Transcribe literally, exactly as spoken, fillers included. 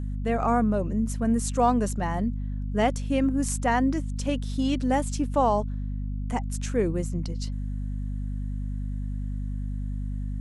There are moments when the strongest man, let him who standeth take heed lest he fall. That's true, isn't it?